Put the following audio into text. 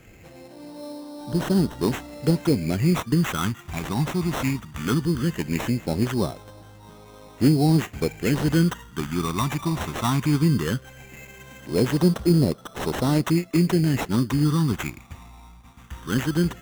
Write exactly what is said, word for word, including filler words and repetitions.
Besides this, Doctor Mahesh Desai has also received global recognition for his work. He was the President, the Urological Society of India, President-elect Society International de Urology, President